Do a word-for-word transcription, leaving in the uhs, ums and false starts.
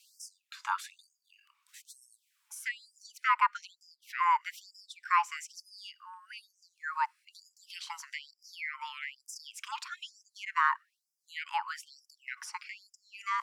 Stuffing. So he's back, I believe, uh, the future crisis. He hear what the implications of that here in the United States. Can you tell me a bit about what it was like in Mexico? You hear that?